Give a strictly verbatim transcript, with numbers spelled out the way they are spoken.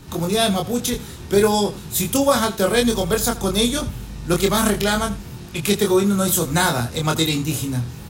comunidades mapuches, pero si tú vas al terreno y conversas con ellos, lo que más reclaman es que este gobierno no hizo nada en materia indígena.